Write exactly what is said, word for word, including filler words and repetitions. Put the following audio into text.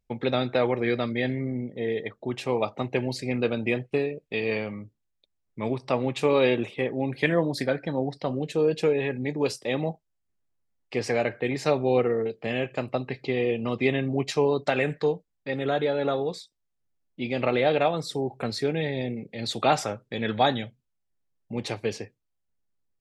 Completamente de acuerdo. Yo también eh, escucho bastante música independiente. Eh, me gusta mucho el, gé- un género musical que me gusta mucho, de hecho, es el Midwest Emo, que se caracteriza por tener cantantes que no tienen mucho talento en el área de la voz y que en realidad graban sus canciones en, en su casa, en el baño, muchas veces.